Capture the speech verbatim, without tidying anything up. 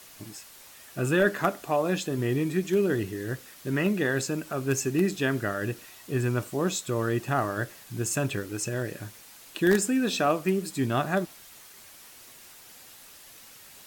As they are cut, polished, and made into jewelry here, the main garrison of the city's gem guard is in the four-story tower at the center of this area. Curiously, the Shadow Thieves do not have